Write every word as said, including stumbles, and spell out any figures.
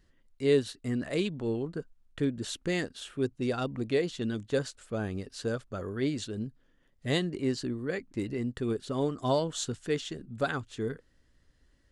is enabled to dispense with the obligation of justifying itself by reason, and is erected into its own all-sufficient voucher